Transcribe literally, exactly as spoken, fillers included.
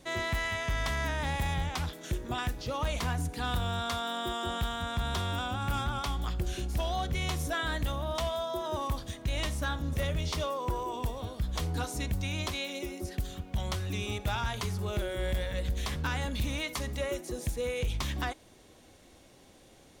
My joy has come. For this I know, this I'm very sure, 'cause He did it only by His word. I am here today to say I